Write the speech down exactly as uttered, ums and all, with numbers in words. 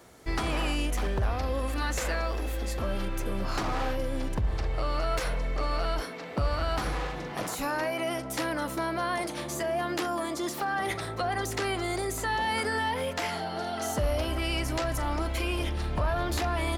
To love myself is way too hard. Oh, oh, oh. I try to turn off my mind, say I'm doing just fine, but I'm screaming inside like, say these words on repeat while I'm trying